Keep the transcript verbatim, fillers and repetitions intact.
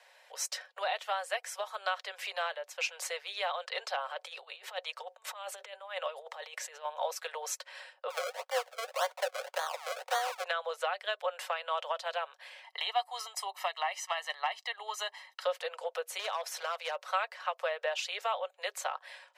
Nur etwa sechs Wochen nach dem Finale zwischen Sevilla und Inter hat die UEFA die Gruppenphase der neuen Europa-League-Saison ausgelost. Dinamo Zagreb und Feyenoord Rotterdam. Leverkusen zog vergleichsweise leichte Lose, trifft in Gruppe C auf Slavia Prag, Hapoel Beersheva und Nizza.